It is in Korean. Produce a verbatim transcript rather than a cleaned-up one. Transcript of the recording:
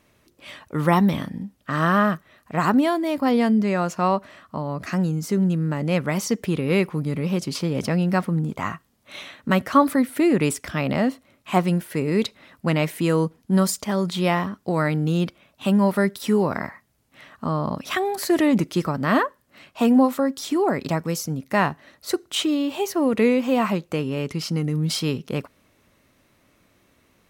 ramen. 아, 라면에 관련되어서 어, 강인숙님만의 레시피를 공유를 해주실 예정인가 봅니다. My comfort food is kind of having food when I feel nostalgia or need hangover cure. 어, 향수를 느끼거나 hangover cure이라고 했으니까 숙취 해소를 해야 할 때에 드시는 음식에